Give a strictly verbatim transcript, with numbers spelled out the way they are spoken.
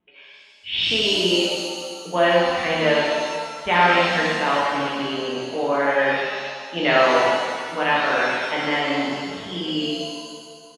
she was kind of doubting herself maybe, or, you know, whatever. And then he